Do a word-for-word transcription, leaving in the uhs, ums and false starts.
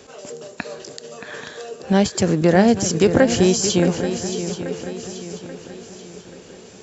настя выбирает себе профессию.